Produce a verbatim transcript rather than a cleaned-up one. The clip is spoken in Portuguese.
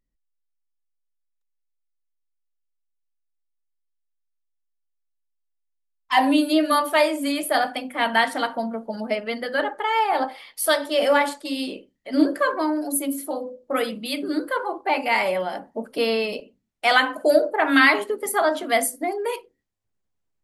A minha irmã faz isso, ela tem cadastro, ela compra como revendedora para ela. Só que eu acho que nunca vão, se for proibido, nunca vão pegar ela, porque ela compra mais do que se ela tivesse vendendo.